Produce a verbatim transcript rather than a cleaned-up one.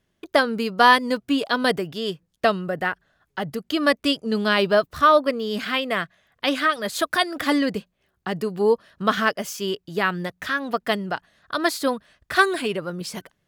ꯂꯥꯏꯔꯤꯛ ꯇꯝꯕꯤꯕ ꯅꯨꯄꯤ ꯑꯃꯗꯒꯤ ꯇꯝꯕꯗ ꯑꯗꯨꯛꯀꯤ ꯃꯇꯤꯛ ꯅꯨꯡꯉꯥꯏꯕ ꯐꯥꯎꯒꯅꯤ ꯍꯥꯏꯅ ꯑꯩꯍꯥꯛꯅ ꯁꯨꯛꯈꯟ ꯈꯜꯂꯨꯗꯦ, ꯑꯗꯨꯕꯨ ꯃꯍꯥꯛ ꯑꯁꯤ ꯌꯥꯝꯅ ꯈꯥꯡꯕ ꯀꯟꯕ ꯑꯃꯁꯨꯡ ꯈꯪ ꯍꯩꯔꯕ ꯃꯤꯁꯛ